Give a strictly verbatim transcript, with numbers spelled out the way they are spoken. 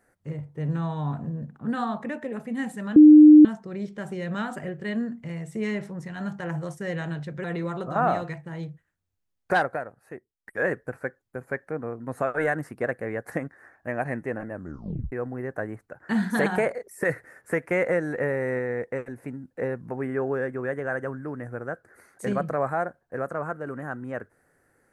Este, no, no, creo que los fines de semana, los turistas y demás, el tren eh, sigue funcionando hasta las doce de la noche, pero averiguarlo tu amigo Ah, que está ahí. claro, claro, sí. Perfecto, perfecto. No, no sabía ni siquiera que había tren en Argentina. Mi amigo ha sido muy detallista. Sé que, sé, sé que el, eh, el fin, eh, voy- yo voy, a- yo voy a llegar allá un lunes, ¿verdad? Él va a Sí, trabajar, él va a trabajar de lunes a miércoles.